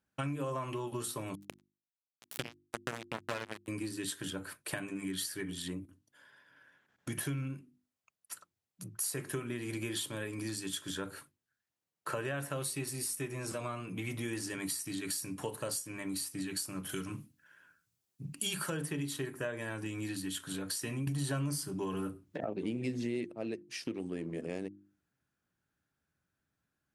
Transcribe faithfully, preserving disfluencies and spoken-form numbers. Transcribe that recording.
Hangi alanda olursa olsun İngilizce çıkacak, kendini geliştirebileceğin. Bütün sektörle ilgili gelişmeler İngilizce çıkacak. Kariyer tavsiyesi istediğin zaman bir video izlemek isteyeceksin, podcast dinlemek isteyeceksin atıyorum. İyi kaliteli içerikler genelde İngilizce çıkacak. Senin İngilizcen nasıl bu arada? Abi İngilizceyi halletmiş durumdayım ya. Yani